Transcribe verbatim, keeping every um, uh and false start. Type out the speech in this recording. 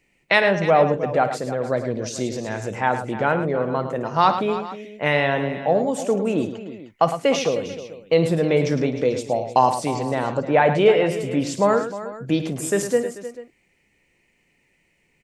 And as well with the Ducks in their regular season as it has begun. We are a month into hockey and almost a week officially into the Major League Baseball offseason now. But the idea is to be smart, be consistent,